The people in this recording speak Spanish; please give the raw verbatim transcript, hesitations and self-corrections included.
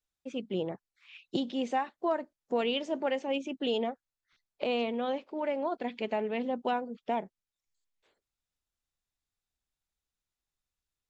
disciplina. Y quizás por, por irse por esa disciplina, eh, no descubren otras que tal vez le puedan gustar.